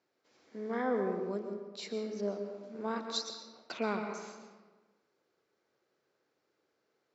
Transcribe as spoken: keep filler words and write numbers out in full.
Mary went to the math class.